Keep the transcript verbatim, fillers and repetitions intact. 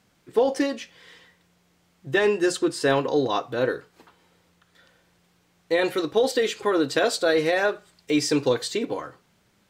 voltage, then this would sound a lot better. And for the pole station part of the test, I have a simplex T-bar.